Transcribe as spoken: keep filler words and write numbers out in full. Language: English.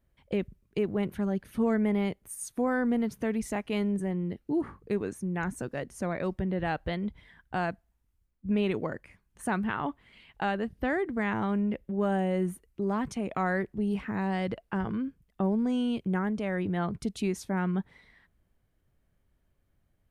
It it went for like four minutes, four minutes, thirty seconds, and ooh, it was not so good. So I opened it up and uh, made it work somehow. Uh, the third round was latte art. We had um, only non-dairy milk to choose from.